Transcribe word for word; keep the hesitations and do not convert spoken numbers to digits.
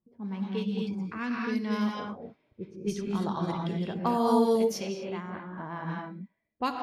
Van mijn kind moet dit aankunnen of dit dit doen alle andere kinderen ook, et cetera. Ehm, pak